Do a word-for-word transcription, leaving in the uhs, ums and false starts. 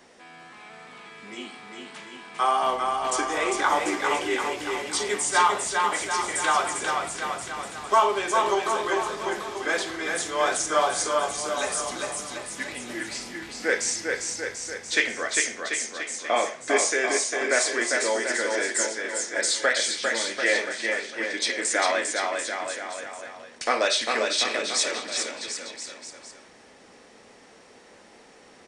Um, today I'll be making chicken salad. Chicken salad. Problem is, I don't come with measurements and all that stuff. So let's you can use this this this chicken breast. Chicken breast. Oh, this is the best way to go because it's as fresh as you're going to get with your chicken salad. Unless you kill the chicken yourself.